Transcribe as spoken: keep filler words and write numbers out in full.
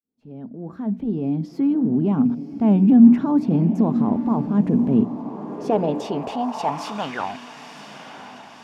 前武汉肺炎虽无恙，但仍超前做好爆发准备。下面请听详细内容。